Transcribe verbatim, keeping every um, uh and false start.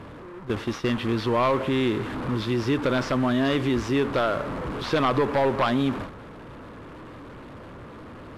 deficiente visual, que nos visita nessa manhã e visita o senador Paulo Paim.